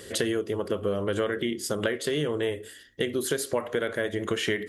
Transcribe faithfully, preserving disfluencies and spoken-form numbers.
चाहिए होती है, मतलब मेजॉरिटी सनलाइट चाहिए, उन्हें एक दूसरे स्पॉट पे रखा है जिनको शेड